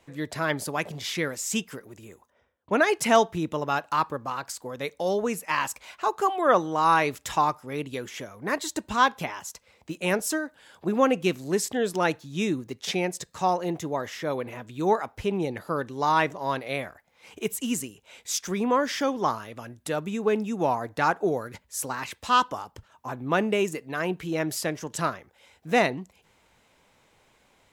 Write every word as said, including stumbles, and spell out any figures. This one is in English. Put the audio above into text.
of your time so I can share a secret with you. When I tell people about Opera Box Score, they always ask, how come we're a live talk radio show, not just a podcast? The answer? We want to give listeners like you the chance to call into our show and have your opinion heard live on air. It's easy. Stream our show live on W N U R dot org slash pop-up on Mondays at nine p.m. Central Time. Then,